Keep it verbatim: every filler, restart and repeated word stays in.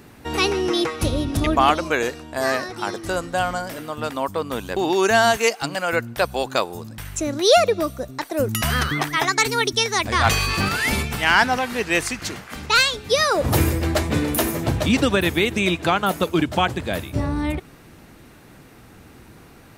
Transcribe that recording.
പാടുമ്പോൾ അടുത്തത് എന്താണ് എന്നുള്ള നോട്ടൊന്നുമില്ല, ഊരാകെ അങ്ങനെ ഒരൊറ്റ പോക്കാ പോകുന്നത്. ചെറിയൊരു പോക്ക് അത്രേ ഉള്ളൂ. കള്ളം പറഞ്ഞു പഠിക്കരുത് കേട്ടോ. ഞാനതങ്ങ് രസിച്ചു. ഇതുവരെ വേദിയിൽ കാണാത്ത ഒരു പാട്ടുകാരി.